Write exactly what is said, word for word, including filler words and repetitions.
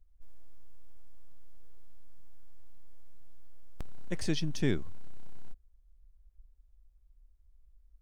Excision two.